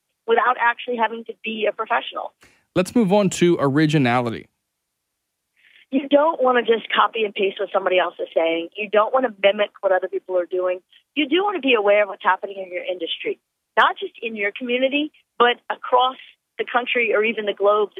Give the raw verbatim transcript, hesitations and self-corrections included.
without actually having to be a professional. Let's move on to originality. You don't want to just copy and paste what somebody else is saying. You don't want to mimic what other people are doing. You do want to be aware of what's happening in your industry, not just in your community, but across the country or even the globe,